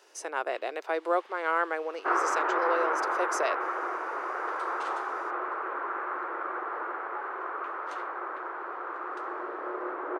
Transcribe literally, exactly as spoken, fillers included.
of it, and if I broke my arm, I wouldn't use essential oils to fix it.